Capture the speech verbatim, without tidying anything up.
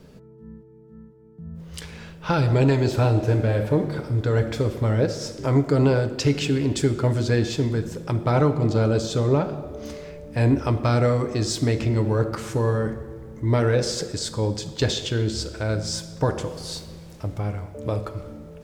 Hi, my name is Valentin Bijvank. I'm director of Mares. I'm gonna take you into a conversation with Amparo González Sola. And Amparo is making a work for Mares. It's called Gestures as Portals. Amparo, welcome.